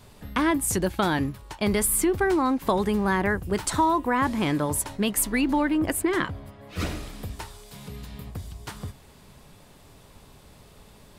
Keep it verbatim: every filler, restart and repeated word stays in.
adds to the fun. And a super long folding ladder with tall grab handles makes reboarding a snap.